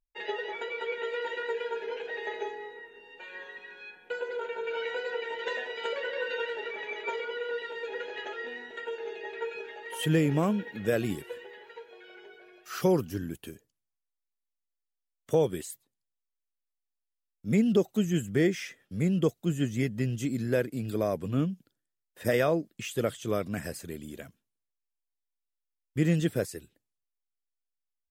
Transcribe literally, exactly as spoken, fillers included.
Süleyman Vəliyev Şor Cüllütü Povest min doqquz yüz beş - min doqquz yüz yeddinci illər inqilabının fəal iştirakçılarına həsr eləyirəm. Birinci fəsil